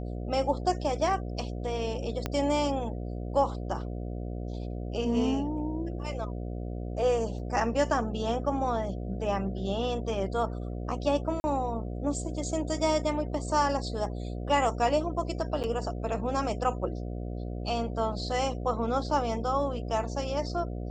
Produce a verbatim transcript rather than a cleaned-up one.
Me gusta que allá, este, ellos tienen costa. Eh, Mm, bueno, eh, cambio también como de, de ambiente, de todo. Aquí hay como, no sé, yo siento ya, ya muy pesada la ciudad. Claro, Cali es un poquito peligrosa, pero es una metrópoli. Entonces, pues uno sabiendo ubicarse y eso,